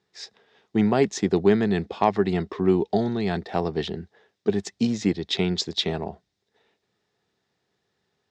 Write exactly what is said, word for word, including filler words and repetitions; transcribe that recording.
We might see the women in poverty in Peru only on television, but it's easy to change the channel.